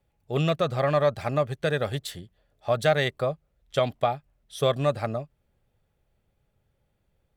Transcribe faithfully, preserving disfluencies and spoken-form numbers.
ଉନ୍ନତ ଧରଣର ଧାନ ଭିତରେ ରହିଛି ହଜାରେ ଏକ, ଚମ୍ପା, ସ୍ୱର୍ଣ୍ଣଧାନ ।